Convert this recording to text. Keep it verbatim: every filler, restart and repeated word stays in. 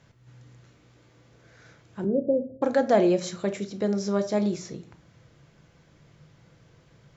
А мне кажется, прогадали, я все хочу тебя называть Алисой.